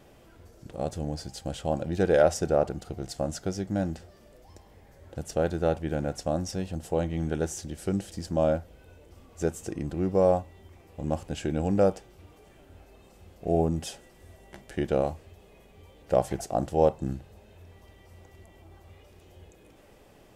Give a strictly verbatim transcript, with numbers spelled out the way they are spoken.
Und Arthur muss jetzt mal schauen. Wieder der erste Dart im Triple zwanziger Segment. Der zweite Dart wieder in der zwanzig. Und vorhin ging der letzte in die fünf. Diesmal setzt er ihn drüber und macht eine schöne hundert. Und Peter darf jetzt antworten.